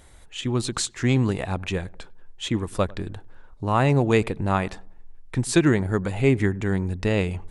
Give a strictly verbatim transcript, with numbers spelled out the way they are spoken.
She was extremely abject, she reflected, lying awake at night, considering her behavior during the day.